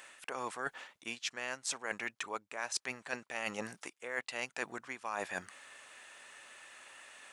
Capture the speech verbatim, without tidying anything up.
over, each man surrendered to a gasping companion the air tank that would revive him.